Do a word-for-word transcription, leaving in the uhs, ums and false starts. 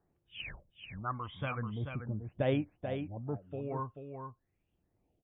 Number seven, Michigan State. State. Number four, four